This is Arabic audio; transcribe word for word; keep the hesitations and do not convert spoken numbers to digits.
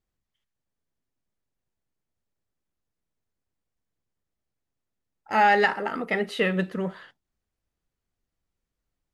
آه لا لا، ما كانتش بتروح.